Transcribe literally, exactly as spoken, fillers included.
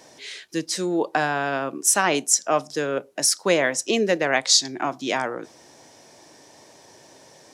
the two uh, sides of the uh, squares in the direction of the arrow.